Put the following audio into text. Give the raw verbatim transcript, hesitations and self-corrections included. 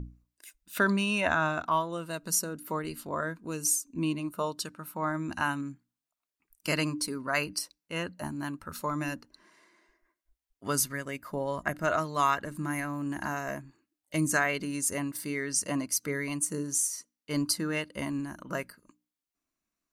For me, uh, all of episode forty-four was meaningful to perform. Um, getting to write it and then perform it was really cool. I put a lot of my own uh, anxieties and fears and experiences into it, and like